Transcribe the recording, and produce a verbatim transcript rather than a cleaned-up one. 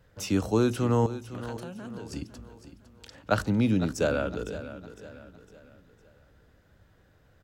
تی خودتون رو خطر نندازید وقتی میدونید ضرر داره.